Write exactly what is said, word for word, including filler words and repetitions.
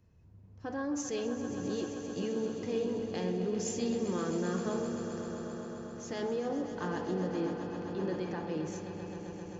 Pradhan Singh, Yip Yu Ting and Lucy Monahan Samuel are in the, in the database.